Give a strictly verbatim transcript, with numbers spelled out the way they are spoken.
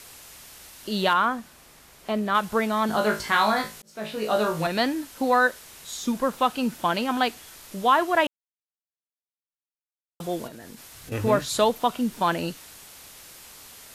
yeah, and not bring on other talent, especially other women who are super fucking funny. I'm like, why would I women mm-hmm. who are so fucking funny